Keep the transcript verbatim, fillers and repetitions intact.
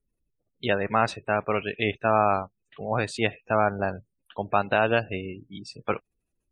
y además estaba, estaba, como vos decías, estaban la, con pantallas y, y se,